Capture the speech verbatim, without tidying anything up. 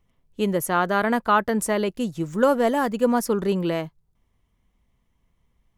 இந்த சாதாரண காட்டன் சேலைக்கு இவ்ளோ வெல அதிகமா சொல்றீங்களே.